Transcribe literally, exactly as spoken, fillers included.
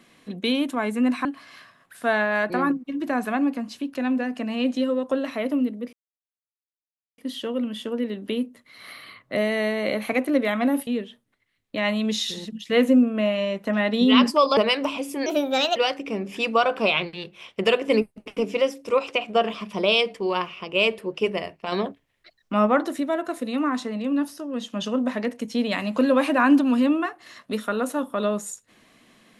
البيت وعايزين الحل. فطبعا امم. الجيل بتاع زمان ما كانش فيه الكلام ده، كان هادي، هو كل حياته من البيت للشغل، من الشغل للبيت. آه الحاجات اللي بيعملها كتير، يعني مش مش لازم آه تمارين. بالعكس والله، زمان بحس ان زمان الوقت كان فيه بركة يعني، لدرجة ان كان في ناس بتروح تحضر حفلات وحاجات وكده، فاهمة؟ ما هو برضه في بركة في اليوم، عشان اليوم نفسه مش مشغول بحاجات كتير، يعني كل واحد عنده مهمة بيخلصها وخلاص.